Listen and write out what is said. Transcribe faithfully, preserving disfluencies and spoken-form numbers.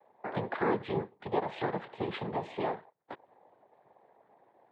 encourage you to get a certification this year.